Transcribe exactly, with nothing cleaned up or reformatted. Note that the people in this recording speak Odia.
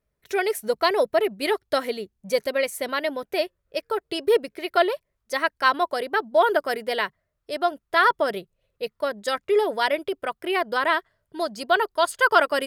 ଇଲେକ୍ଟ୍ରୋନିକ୍ସ ଦୋକାନ ଉପରେ ବିରକ୍ତ ହେଲି, ଯେତେବେଳେ ସେମାନେ ମୋତେ ଏକ ଟିଭି ବିକ୍ରି କଲେ ଯାହା କାମ କରିବା ବନ୍ଦ କରିଦେଲା, ଏବଂ ତା'ପରେ ଏକ ଜଟିଳ ୱାରେଣ୍ଟି ପ୍ରକ୍ରିୟା ଦ୍ୱାରା ମୋ ଜୀବନ କଷ୍ଟକର କରି